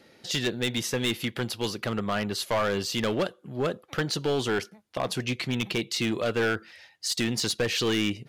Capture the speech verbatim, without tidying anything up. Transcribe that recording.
You to maybe send me a few principles that come to mind as far as, you know, what, what principles or thoughts would you communicate to other students, especially